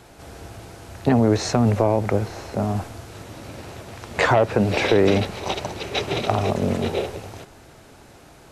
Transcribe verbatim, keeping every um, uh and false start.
You know, we were so involved with uh, carpentry, um,